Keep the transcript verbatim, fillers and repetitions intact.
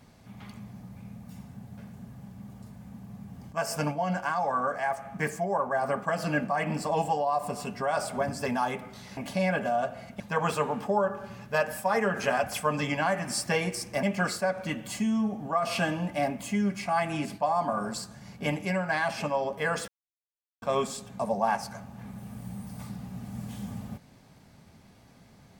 Less than one hour after, before, rather, President Biden's Oval Office address Wednesday night in Canada, there was a report that fighter jets from the United States intercepted two Russian and two Chinese bombers in international airspace on the coast of Alaska.